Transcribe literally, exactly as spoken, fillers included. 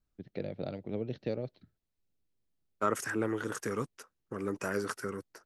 بتتكلم في العالم كله، طب الاختيارات؟ تعرف تحلها من غير اختيارات ولا انت عايز اختيارات؟